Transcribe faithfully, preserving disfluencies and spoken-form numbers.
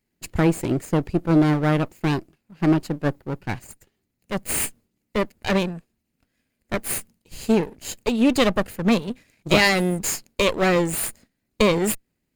pricing, so people know right up front how much a book will cost. That's, it, I mean, that's huge. You did a book for me, yes. and it was, is